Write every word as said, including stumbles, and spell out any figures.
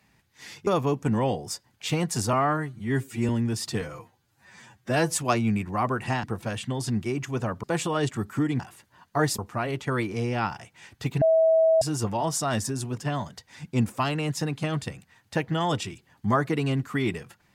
You have open roles. Chances are you're feeling this too. That's why you need Robert Half professionals engage with our specialized recruiting staff, our proprietary A I, to connect businesses of all sizes with talent in finance and accounting, technology, marketing, and creative.